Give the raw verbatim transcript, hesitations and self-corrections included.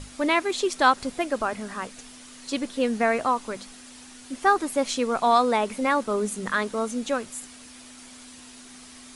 Whenever she stopped to think about her height, she became very awkward, and felt as if she were all legs and elbows and ankles and joints.